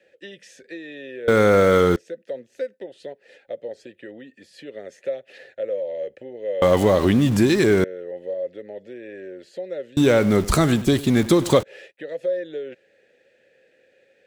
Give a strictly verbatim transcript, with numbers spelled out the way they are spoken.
X et euh, soixante-dix-sept pour cent à penser que oui sur Insta. Alors pour euh, avoir une idée, euh, on va demander son avis à notre invité qui n'est autre que Raphaël